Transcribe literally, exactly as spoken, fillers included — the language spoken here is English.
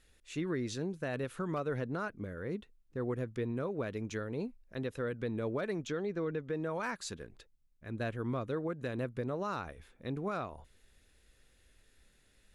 She reasoned that if her mother had not married, there would have been no wedding journey, and if there had been no wedding journey, there would have been no accident, and that her mother would then have been alive and well.